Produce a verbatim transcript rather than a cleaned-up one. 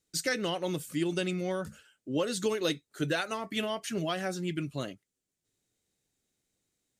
this guy not on the field anymore? What is going, like, could that not be an option? Why hasn't he been playing?